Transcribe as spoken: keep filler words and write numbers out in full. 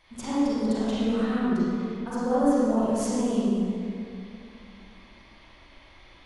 attempting to touch your hand, as well as in what you're saying.